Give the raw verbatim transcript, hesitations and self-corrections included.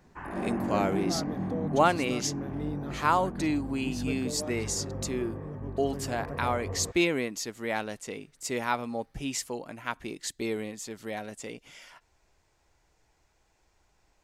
inquiries. One is, how do we use this to alter our experience of reality, to have a more peaceful and happy experience of reality?